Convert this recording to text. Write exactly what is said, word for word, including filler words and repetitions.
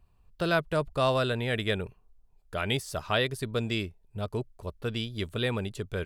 కొత్త ల్యాప్టాప్ కావాలని అడిగాను, కానీ సహాయక సిబ్బంది నాకు కొత్తది ఇవ్వలేమని చెప్పారు.